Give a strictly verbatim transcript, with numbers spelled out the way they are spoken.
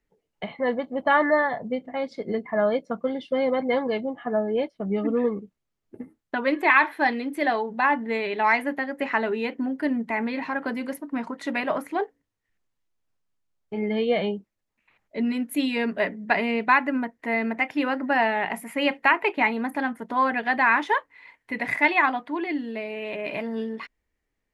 احنا البيت بتاعنا بيت عاشق للحلويات، فكل شوية بقى تلاقيهم جايبين حلويات فبيغروني. طب انت عارفة ان انت لو بعد لو عايزة تاخدي حلويات ممكن تعملي الحركة دي وجسمك ما ياخدش باله اصلا؟ اللي هي ايه؟ ان انت ب- بعد ما ت- ما تاكلي وجبة اساسية بتاعتك، يعني مثلا فطار غدا عشاء، تدخلي على طول ال